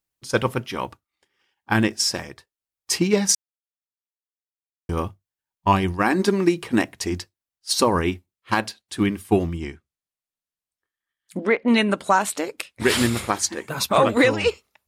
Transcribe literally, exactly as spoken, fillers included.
set off a job, and it said, T S I randomly connected, sorry, had to inform you. Written in the plastic? Written in the plastic. That's pretty Oh, really? Cool.